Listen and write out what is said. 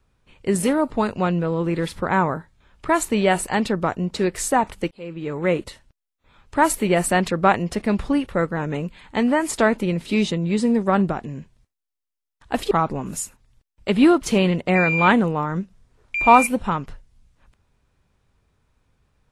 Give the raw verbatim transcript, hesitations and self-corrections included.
is zero point one milliliters per hour. Press the Yes Enter button to accept the K V O rate. Press the Yes Enter button to complete programming and then start the infusion using the Run button. A few problems. If you obtain an error in line alarm, pause the pump.